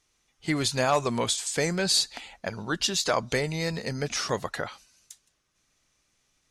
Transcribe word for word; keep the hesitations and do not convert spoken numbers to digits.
He was now the most famous and richest Albanian in Mitrovica.